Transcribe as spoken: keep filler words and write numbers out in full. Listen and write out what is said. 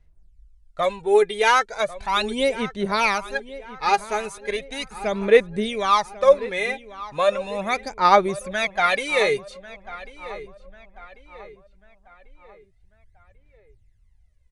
कंबोडियाक स्थानीय इतिहास आ संस्कृतिक समृद्धि वास्तवमे मनमोहक आ विस्मयकारी अछि।